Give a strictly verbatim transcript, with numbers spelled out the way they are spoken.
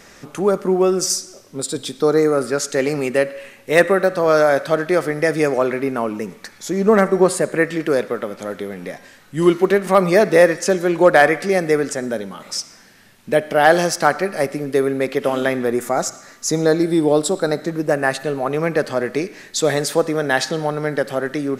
Two approvals, Mister Chitore was just telling me that Airport Authority of India we have already now linked. So you don't have to go separately to Airport Authority of India. You will put it from here, there itself will go directly and they will send the remarks. That trial has started. I think they will make it online very fast. Similarly, we've also connected with the National Monument Authority. So henceforth, even National Monument Authority, you